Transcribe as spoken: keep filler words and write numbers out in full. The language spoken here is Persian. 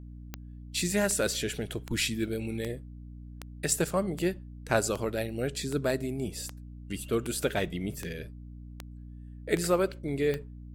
چیزی هست از چشم تو پوشیده بمونه؟ استفان میگه تظاهر در این مورد چیز بدی نیست. ویکتور دوست قدیمیته. الیزابت میگه